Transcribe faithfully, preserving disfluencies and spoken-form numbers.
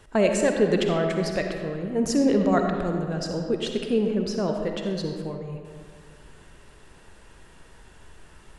I accepted the charge respectfully, and soon embarked upon the vessel which the king himself had chosen for me.